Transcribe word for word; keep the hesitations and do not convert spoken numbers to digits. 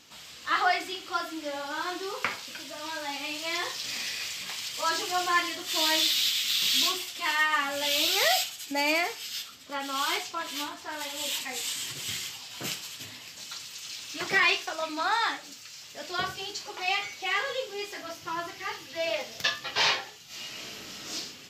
Arrozinho cozinhando. Deixa eu dar uma lenha. Hoje o meu marido foi buscar a lenha, né? Pra nós. Pode mostrar a lenha aí, Kaique. E o Kaique falou, mãe, eu tô afim de comer aquela linguiça gostosa caseira.